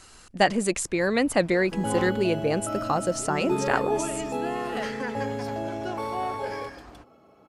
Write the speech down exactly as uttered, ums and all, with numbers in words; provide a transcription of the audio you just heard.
That his experiments have very considerably advanced the cause of science, Dallas?